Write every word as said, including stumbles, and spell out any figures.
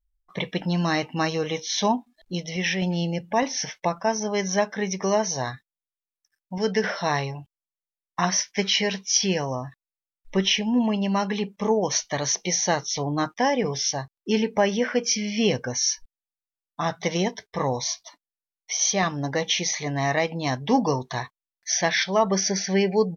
Приподнимает мое лицо и движениями пальцев показывает закрыть глаза. Выдыхаю. Осточертело. Почему мы не могли просто расписаться у нотариуса или поехать в Вегас? Ответ прост. Вся многочисленная родня Дугалта сошла бы со своего